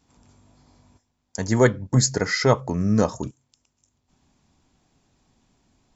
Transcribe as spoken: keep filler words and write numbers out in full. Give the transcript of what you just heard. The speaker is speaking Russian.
одевать быстро шапку нахуй